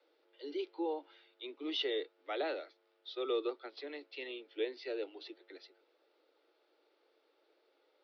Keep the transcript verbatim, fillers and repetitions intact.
El disco incluye baladas, solo dos canciones tienen influencia de música clásica.